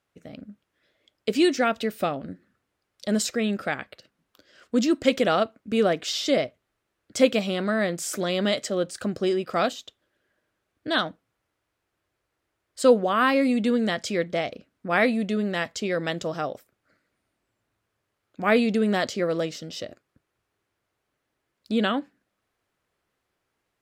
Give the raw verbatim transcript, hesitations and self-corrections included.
thing. If you dropped your phone and the screen cracked, would you pick it up, be like, shit, take a hammer and slam it till it's completely crushed? No. So why are you doing that to your day? Why are you doing that to your mental health? Why are you doing that to your relationship? You know?